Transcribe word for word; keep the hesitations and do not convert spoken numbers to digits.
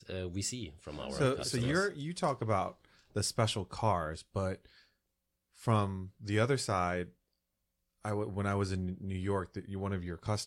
uh, we see from our so, customers. So you're, you talk about the special cars, but from the other side, I w- when I was in New York, that you one of your customers